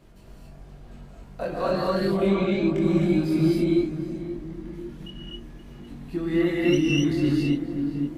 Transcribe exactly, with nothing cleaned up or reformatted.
Q A